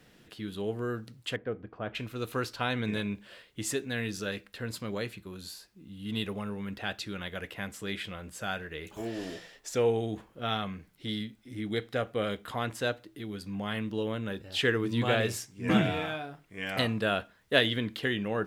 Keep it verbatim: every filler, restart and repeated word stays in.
He was over, checked out the collection for the first time, and yeah. then he's sitting there and he's like, turns to my wife, he goes, you need a Wonder Woman tattoo, and I got a cancellation on Saturday. Oh. So um, he he whipped up a concept. It was mind-blowing. I yeah. shared it with you Money. guys. Yeah. Uh, yeah. yeah. And uh, yeah, even Carrie Nord